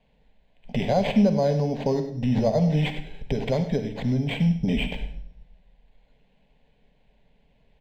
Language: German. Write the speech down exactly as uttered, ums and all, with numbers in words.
Die herrschende Meinung folgt dieser Ansicht des Landgerichts München nicht.